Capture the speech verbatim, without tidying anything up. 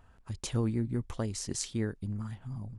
I tell you, your place is here in my home.